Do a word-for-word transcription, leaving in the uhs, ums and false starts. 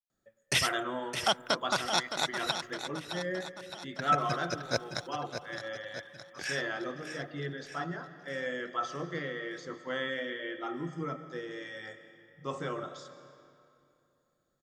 para no, no pasarme finales de golpe. Y claro, ahora como, wow, eh, no sé, el otro día aquí en España eh, pasó que se fue la luz durante doce horas.